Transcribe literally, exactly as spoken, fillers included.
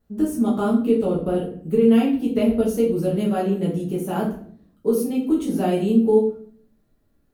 دس مقام کے طور پر گرینائٹ کی تہہ پر سے گزرنے والی ندی کے ساتھ اس نے کچھ زائرین کو